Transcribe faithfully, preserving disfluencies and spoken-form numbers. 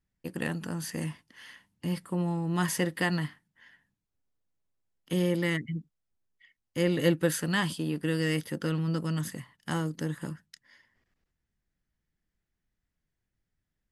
yo creo entonces es como más cercana el, eh, el, el personaje, yo creo que de hecho todo el mundo conoce a Doctor House.